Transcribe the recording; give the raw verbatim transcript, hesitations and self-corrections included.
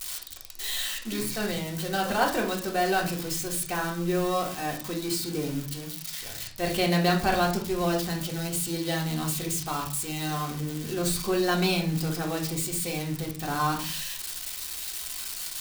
Giustamente, no, tra l'altro è molto bello anche questo scambio eh, con gli studenti, perché ne abbiamo parlato più volte anche noi, Silvia, nei nostri spazi, no? Lo scollamento che a volte si sente tra